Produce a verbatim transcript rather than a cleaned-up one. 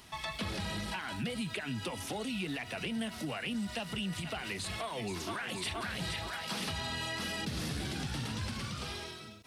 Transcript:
American Top cuarenta en la cadena cuarenta principales. All right, right, right.